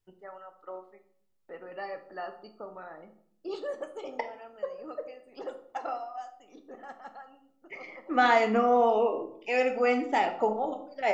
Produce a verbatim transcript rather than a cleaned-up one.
que a una profe, pero era de plástico, mae. Y la señora me dijo que sí lo estaba vacilando. Mae, no, qué vergüenza. ¿Cómo?